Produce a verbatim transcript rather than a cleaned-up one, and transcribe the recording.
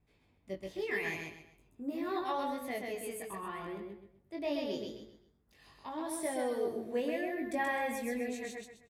the parent, now all the focus is on the baby. Also, where does your